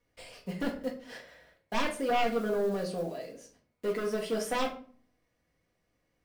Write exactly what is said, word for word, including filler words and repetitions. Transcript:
That's the argument almost always. Because if you're sat